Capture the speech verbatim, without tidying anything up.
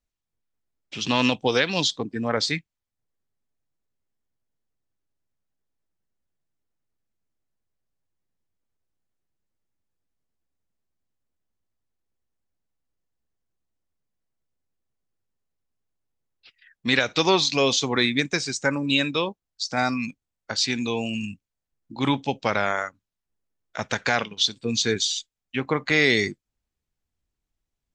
Pues no, no podemos continuar así. Mira, todos los sobrevivientes se están uniendo, están haciendo un grupo para atacarlos. Entonces, yo creo que